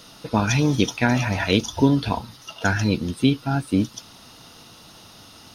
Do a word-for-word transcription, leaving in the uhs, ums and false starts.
話興業街係喺觀塘，但係唔知巴士